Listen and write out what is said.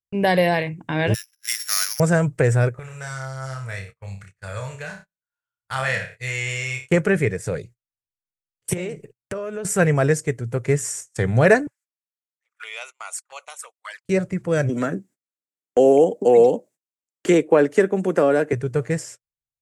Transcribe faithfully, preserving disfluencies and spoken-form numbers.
Dale, dale, a ver. Listo, vamos a empezar con una medio complicadonga. A ver, eh, ¿qué prefieres hoy? ¿Que todos los animales que tú toques se mueran, incluidas mascotas o cualquier tipo de animal? O, Uy, o que cualquier computadora que tú toques